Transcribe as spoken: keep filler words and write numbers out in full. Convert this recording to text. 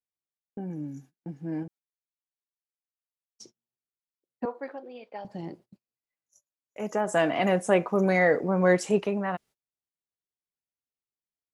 Mm, mhm. So frequently it doesn't. It doesn't, and it's like when we're when we're taking that